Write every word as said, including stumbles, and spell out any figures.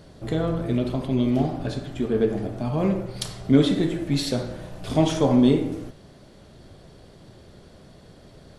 Cœur et notre entendement à ce que tu révèles dans la parole, mais aussi que tu puisses transformer